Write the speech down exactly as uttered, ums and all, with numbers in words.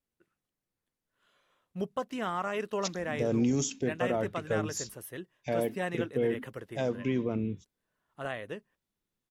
മുപ്പത്തി ആറായിരത്തോളം പേരായിരുന്നു രണ്ടായിരത്തി പതിനാറിലെ സെൻസസിൽ ക്രിസ്ത്യാനികൾ എന്ന് രേഖപ്പെടുത്തിയിരുന്നത്. അതായത്